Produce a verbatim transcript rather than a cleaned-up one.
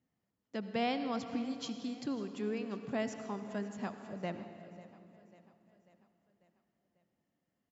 The band was pretty cheeky too during a press conference held for them.